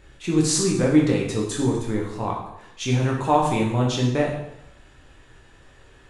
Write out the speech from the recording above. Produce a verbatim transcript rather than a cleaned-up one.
She would sleep every day till two or three o'clock. She had her coffee and lunch in bed.